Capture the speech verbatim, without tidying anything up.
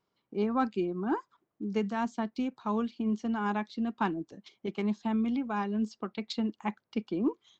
ඒ වගේම දෙදාස් අටේ පවුල් හිංසන ආරක්ෂණ පනත. ඒ කියන්නේ Family Violence Protection Act එකකින්